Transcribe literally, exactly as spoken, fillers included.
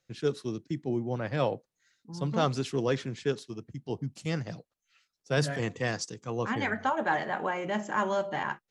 relationships with the people we want to help. Mm-hmm. Sometimes it's relationships with the people who can help. So that's right. Fantastic. I love I never that. thought about it that way. That's, I love that.